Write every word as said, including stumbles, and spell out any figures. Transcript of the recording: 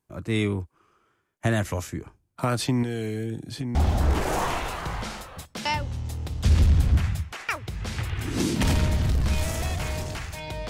Og det er jo... Han er en flot fyr. Har han sin... Øh, sin...